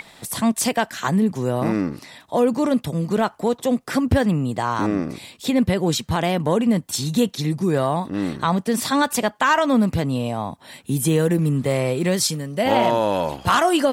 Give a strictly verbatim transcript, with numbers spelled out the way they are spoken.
상체가 가늘고요. 음. 얼굴은 동그랗고 좀 큰 편입니다. 음. 키는 백오십팔 에 머리는 되게 길고요. 음. 아무튼 상하체가 따로 노는 편이에요. 이제 여름인데 이러시는데 어. 바로 이거